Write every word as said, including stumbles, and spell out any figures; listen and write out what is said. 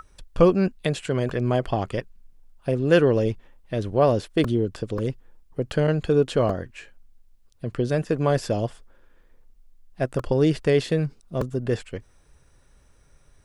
It's a potent instrument in my pocket. I literally, as well as figuratively, returned to the charge and presented myself at the police station of the district.